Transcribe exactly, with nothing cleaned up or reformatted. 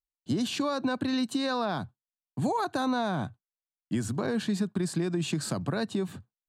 Еще одна прилетела! Вот она!» Избавившись от преследующих собратьев,